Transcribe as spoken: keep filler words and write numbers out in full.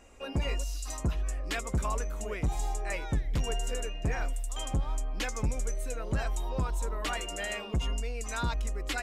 Never call it quits. Hey, do it to the death. Never move it to the left or to the right, man. What you mean? Nah, keep it tight.